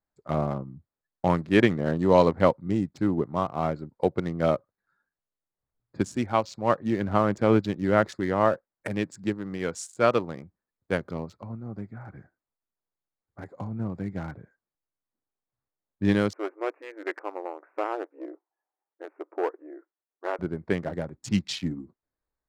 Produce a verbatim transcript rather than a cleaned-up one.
um, on getting there, and you all have helped me too with my eyes of opening up to see how smart you and how intelligent you actually are, and it's given me a settling that goes, "Oh, no, they got it." Like, "Oh, no, they got it." You know, so it's much easier to come alongside of you and support you rather than think I gotta teach you.